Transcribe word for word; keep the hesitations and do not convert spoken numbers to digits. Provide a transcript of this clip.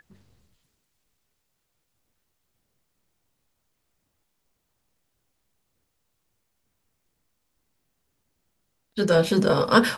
是的，是的啊，